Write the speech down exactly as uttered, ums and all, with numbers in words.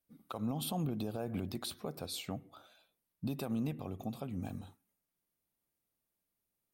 Comme l'ensemble des règles d'exploitation déterminées par le contrat lui-même.